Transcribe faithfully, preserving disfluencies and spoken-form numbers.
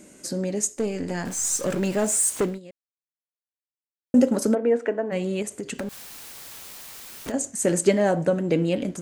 Asumir este, las hormigas de miel. Como son hormigas que andan ahí este, chupando, se les llena el abdomen de miel, entonces